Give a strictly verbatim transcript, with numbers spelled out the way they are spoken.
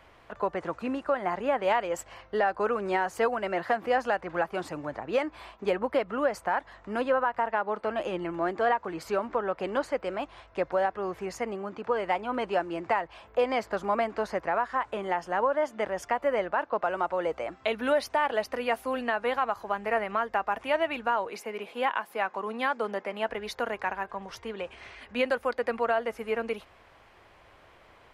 petroquímico en la ría de Ares, La Coruña. Según emergencias, la tripulación se encuentra bien y el buque Blue Star no llevaba carga a bordo en el momento de la colisión, por lo que no se teme que pueda producirse ningún tipo de daño medioambiental. En estos momentos se trabaja en las labores de rescate del barco. Paloma Poblete. El Blue Star, la estrella azul, navega bajo bandera de Malta, partía de Bilbao y se dirigía hacia Coruña, donde tenía previsto recargar combustible. Viendo el fuerte temporal, decidieron dirigir